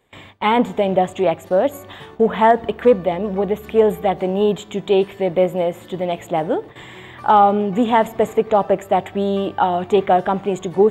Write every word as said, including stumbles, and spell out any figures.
and the industry experts who help equip them with the skills that they need to take their business to the next level. Um, we have specific topics that we uh, take our companies to go